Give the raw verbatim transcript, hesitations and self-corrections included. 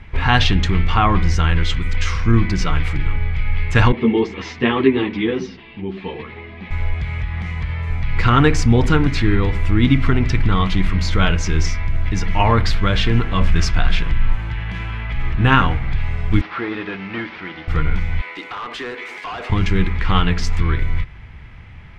passion to empower designers with true design freedom, to help the most astounding ideas move forward. Konic's multi-material three D printing technology from Stratasys is our expression of this passion. Now, we've created a new three D printer, the Objet five hundred Konix three.